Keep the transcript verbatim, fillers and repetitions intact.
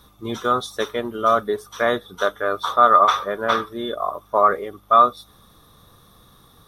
Newton's second law describes the transfer of energy for impulse.